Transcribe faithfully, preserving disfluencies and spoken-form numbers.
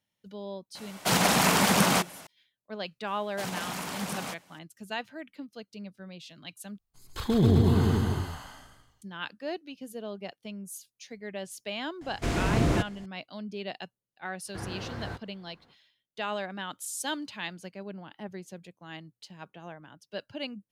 to include or like dollar amount in subject lines, because I've heard conflicting information. Like some not good because it'll get things triggered as spam, but I found in my own data at our association that putting like dollar amounts sometimes, like I wouldn't want every subject line to have dollar amounts, but putting